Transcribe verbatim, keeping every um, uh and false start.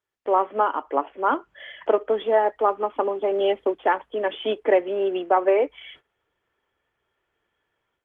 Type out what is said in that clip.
plazma a plasma, protože plazma samozřejmě je součástí naší krevní výbavy.